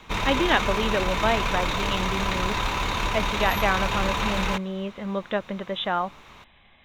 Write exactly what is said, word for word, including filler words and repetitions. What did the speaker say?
I do not believe it will bite, cried the Indian youth, as he got down upon his hands and knees and looked up into the shell.